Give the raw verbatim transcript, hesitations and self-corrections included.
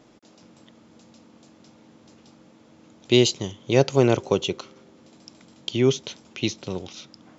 песня я твой наркотик quest pistols